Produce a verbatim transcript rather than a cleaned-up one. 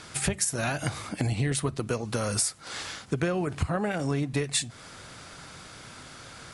fix that, and here's what the bill does. The bill would permanently ditch